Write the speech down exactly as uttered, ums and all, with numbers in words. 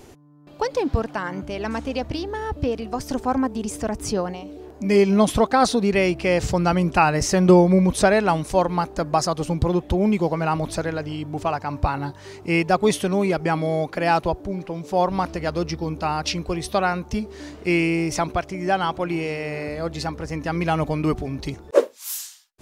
Quanto è importante la materia prima per il vostro format di ristorazione? Nel nostro caso direi che è fondamentale, essendo Mu Mozzarella un format basato su un prodotto unico come la mozzarella di bufala campana, e da questo noi abbiamo creato appunto un format che ad oggi conta cinque ristoranti e siamo partiti da Napoli e oggi siamo presenti a Milano con due punti.